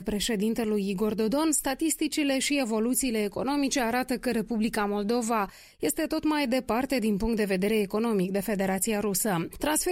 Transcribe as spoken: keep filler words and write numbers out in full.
președintelui Igor Dodon, statisticile și evoluțiile economice arată că Republica Moldova este tot mai departe din punct de vedere economic de Federația Rusă. Transfer